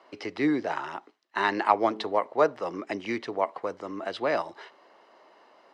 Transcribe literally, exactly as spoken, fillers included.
to do that, and I want to work with them and you to work with them as well.